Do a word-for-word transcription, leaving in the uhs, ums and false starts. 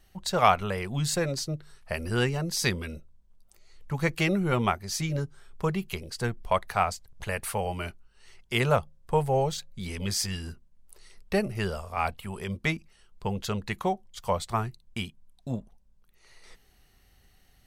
tilrettelagde udsendelsen. Han hedder Jan Simmen. Du kan genhøre magasinet på de gængste podcast-platforme eller på vores hjemmeside. Den hedder radio m b punktum d k skråstreg e u.